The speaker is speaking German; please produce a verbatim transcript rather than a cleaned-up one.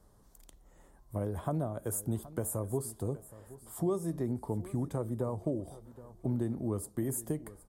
Weil Hannah es nicht besser wusste, fuhr sie den Computer wieder hoch, um den U S B-Stick